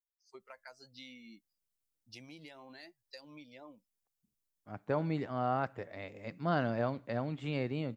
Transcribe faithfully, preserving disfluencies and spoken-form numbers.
foi para casa de, de milhão, né? Até um milhão. Até um milhão. Ah, é, é, mano, é um, é um dinheirinho